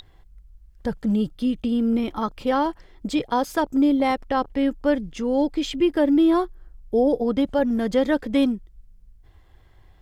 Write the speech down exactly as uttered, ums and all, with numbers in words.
तकनीकी टीम ने आखेआ जे अस अपने लैपटापें उप्पर जो किश बी करने आं, ओह् ओह्दे पर नजर रखदे न।